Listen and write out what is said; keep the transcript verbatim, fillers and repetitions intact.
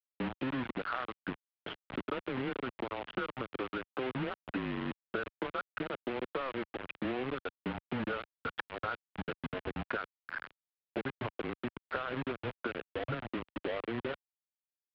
cultura y viajante. Se trata de reconocer nuestra trayectoria de personas que han aportado con su obra la cultura nacional y latinoamericana. Podemos preguntar en este momento de su carrera